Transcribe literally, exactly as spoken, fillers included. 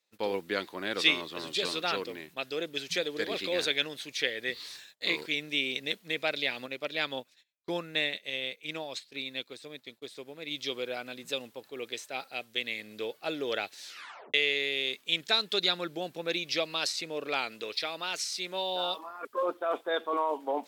un po' bianco-nero, sì, sono, sono, è successo sono tanto, ma dovrebbe succedere pure qualcosa che non succede, e oh. quindi ne, ne parliamo, ne parliamo con eh, i nostri in questo momento, in questo pomeriggio, per analizzare un po' quello che sta avvenendo. Allora, eh, intanto diamo il buon pomeriggio a Massimo Orlando. Ciao Massimo. Ciao Marco, ciao Stefano, buon